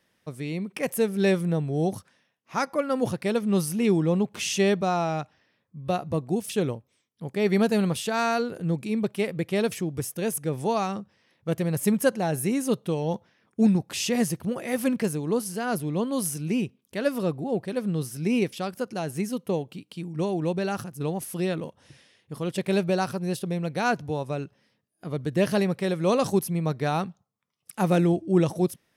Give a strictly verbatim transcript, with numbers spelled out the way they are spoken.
כוכבים, קצב לב נמוך, הכל נמוך, הכלב נוזלי, הוא לא נוקשה ב, ב, בגוף שלו, אוקיי? ואם אתם למשל נוגעים בק, בכלב שהוא בסטרס גבוה, ואתם מנסים קצת להזיז אותו, הוא נוקשה, זה כמו אבן כזה, הוא לא זז, הוא לא נוזלי. כלב רגוע, הוא כלב נוזלי, אפשר קצת להזיז אותו, כי, כי הוא לא, הוא לא בלחץ, זה לא מפריע לו. יכול להיות שהכלב בלחץ מזה שאתם באים לגעת בו, אבל, אבל בדרך כלל אם הכלב לא לחוץ ממגע, אבל הוא, הוא לחוץ